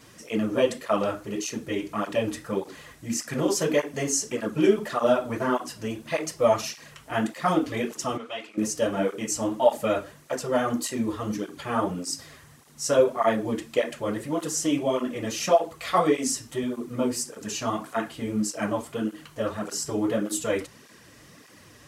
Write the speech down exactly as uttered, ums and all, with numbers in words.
in a red colour, but it should be identical. You can also get this in a blue colour without the pet brush, and currently at the time of making this demo it's on offer at around two hundred pounds. So I would get one. If you want to see one in a shop, Currys do most of the Shark vacuums, and often they'll have a store demonstrator.